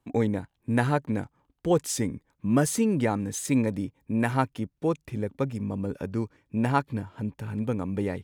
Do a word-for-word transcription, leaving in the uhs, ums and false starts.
ꯑꯣꯏꯅ ꯅꯍꯥꯛꯅ ꯄꯣꯠꯁꯤꯡ ꯃꯁꯤꯡ ꯌꯥꯝꯅ ꯁꯤꯡꯉꯗꯤ ꯅꯍꯥꯛꯀꯤ ꯄꯣꯠ ꯊꯤꯜꯂꯛꯄꯒꯤ ꯃꯃꯜ ꯑꯗꯨ ꯅꯍꯥꯛꯅ ꯍꯟꯊꯍꯟꯕ ꯉꯝꯕ ꯌꯥꯏ꯫